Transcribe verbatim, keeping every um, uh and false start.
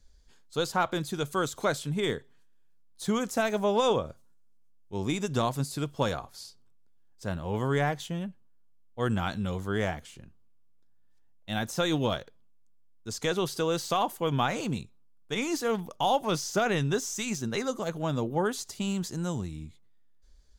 So let's hop into the first question here. Tua Tagovailoa will lead the Dolphins to the playoffs. Is that an overreaction or not an overreaction? And I tell you what, the schedule still is soft for Miami. Things are all of a sudden this season, they look like one of the worst teams in the league.